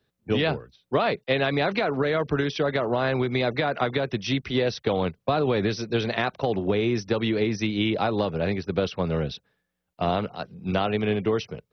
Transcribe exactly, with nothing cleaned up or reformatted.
billboards. Yeah, right. And I mean, I've got Ray, our producer. I got Ryan with me. I've got I've got the G P S going. By the way, there's there's an app called Waze, W A Z E. I love it. I think it's the best one there is. Um, not even an endorsement.